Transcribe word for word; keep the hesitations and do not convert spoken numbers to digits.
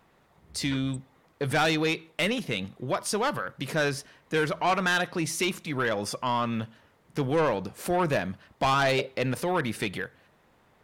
to evaluate anything whatsoever, because there's automatically safety rails on the world for them by an authority figure.